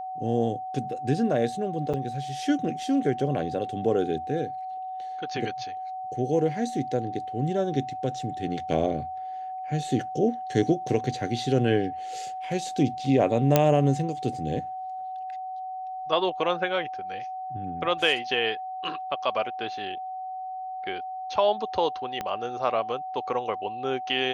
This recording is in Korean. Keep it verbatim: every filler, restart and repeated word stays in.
어, 그 나- 늦은 나이에 수능 본다는 게 사실 쉬운 쉬운 결정은 아니잖아. 돈 벌어야 될 때. 그치, 근데 그치. 그거를 할 수 있다는 게 돈이라는 게 뒷받침이 되니까 할 수 있고 결국 그렇게 자기 실현을 할 수도 있지 않았나라는 생각도 드네. 나도 그런 생각이 드네. 음, 그런데 이제 아까 말했듯이 그 처음부터 돈이 많은 사람은 또 그런 걸 못 느낄